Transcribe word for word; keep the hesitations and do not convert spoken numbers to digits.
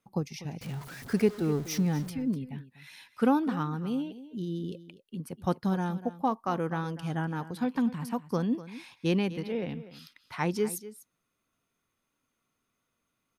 바꿔 주셔야 돼요. 그게 또 중요한 팁입니다. 그런 다음에 이 인제 버터랑 코코아 가루랑 계란하고 설탕 다 섞은 얘네들을 다이제스